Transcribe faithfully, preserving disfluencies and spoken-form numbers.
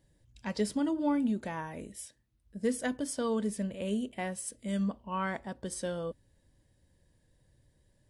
I just want to warn you guys, this episode is an A S M R episode.